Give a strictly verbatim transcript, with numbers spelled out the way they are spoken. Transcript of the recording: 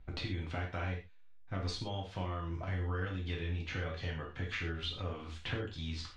too. In fact, I have a small farm. I rarely get any trail camera pictures of turkeys.